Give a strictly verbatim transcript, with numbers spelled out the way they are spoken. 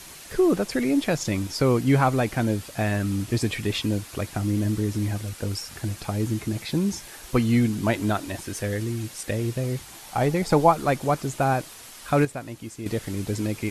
Cool. That's really interesting. So you have like kind of, um, there's a tradition of like family members and you have like those kind of ties and connections, but you might not necessarily stay there either. So what, like, what does that, how does that make you see it differently? Does it make it